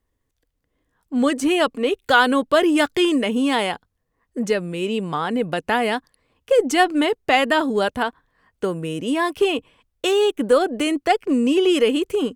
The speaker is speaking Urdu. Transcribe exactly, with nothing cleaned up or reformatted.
مجھے اپنے کانوں پر یقین نہیں آیا جب میری ماں نے بتایا کہ جب میں پیدا ہوا تھا تو میری آنکھیں ایک دو دن تک نیلی رہی تھیں۔